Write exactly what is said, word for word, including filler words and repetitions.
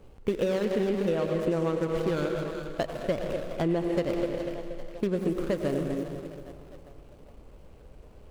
The air he inhaled was no longer pure, but thick and mephitic. He was in prison.